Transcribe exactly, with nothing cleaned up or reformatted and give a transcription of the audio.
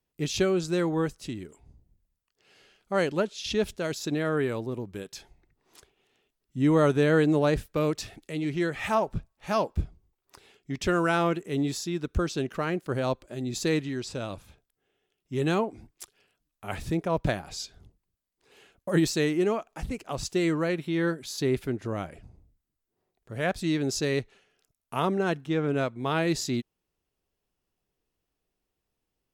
It shows their worth to you. All right, let's shift our scenario a little bit. You are there in the lifeboat and you hear, help, help. You turn around and you see the person crying for help and you say to yourself, you know, I think I'll pass. Or you say, you know, I think I'll stay right here safe and dry. Perhaps you even say, I'm not giving up my seat.